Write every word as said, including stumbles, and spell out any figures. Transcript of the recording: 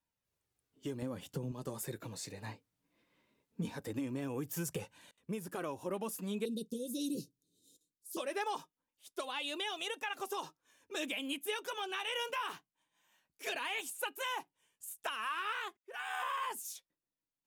夢は人を惑わせるかもしれない。見果てぬ夢を追い続け、自らを滅ぼす人間だって大勢いる。それでも人は夢を見るからこそ無限に強くもなれるんだ。くらえ必殺スターフラッシュ。